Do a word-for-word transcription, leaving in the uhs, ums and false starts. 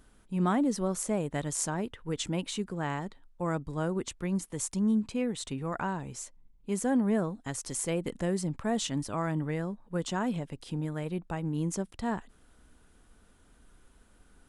You might as well say that a sight which makes you glad, or a blow which brings the stinging tears to your eyes, is unreal as to say that those impressions are unreal which I have accumulated by means of touch.